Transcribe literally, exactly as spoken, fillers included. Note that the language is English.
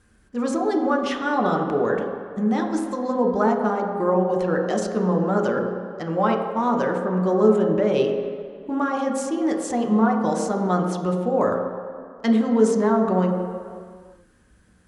There was only one child on board, and that was the little black-eyed girl with her Eskimo mother and white father from Golovin Bay, whom I had seen at Saint Michael some months before, and who was now going